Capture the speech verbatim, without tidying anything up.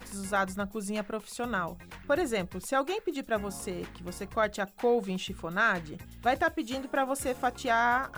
usados na cozinha profissional. Por exemplo, se alguém pedir para você que você corte a couve em chiffonade, vai estar pedindo para você fatiar